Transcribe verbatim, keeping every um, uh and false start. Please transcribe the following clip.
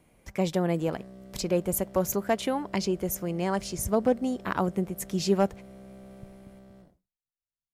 každou neděli. Přidejte se k posluchačům a žijte svůj nejlepší svobodný a autentický život